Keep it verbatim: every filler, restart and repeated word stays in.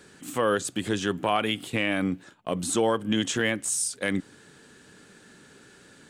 first because your body can absorb nutrients and